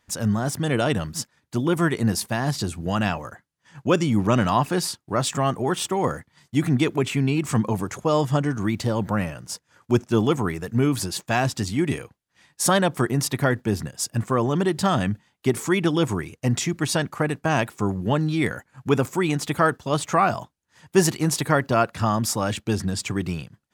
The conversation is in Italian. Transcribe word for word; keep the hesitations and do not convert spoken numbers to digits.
and last-minute items delivered in as fast as one hour. Whether you run an office, restaurant, or store, you can get what you need from over twelve hundred retail brands with delivery that moves as fast as you do. Sign up for Instacart Business, and for a limited time, get free delivery and two percent credit back for one year with a free Instacart Plus trial. Visit instacart dot com slash business to redeem.